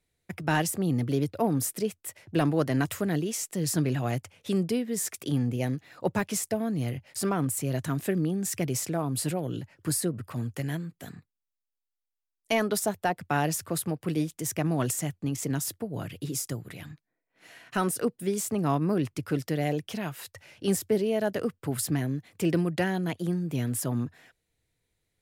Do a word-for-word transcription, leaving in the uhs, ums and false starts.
Akbars minne blivit omstritt bland både nationalister som vill ha ett hinduiskt Indien och pakistanier som anser att han förminskade islams roll på subkontinenten. Ändå satte Akbars kosmopolitiska målsättning sina spår i historien. Hans uppvisning av multikulturell kraft inspirerade upphovsmän till det moderna Indien som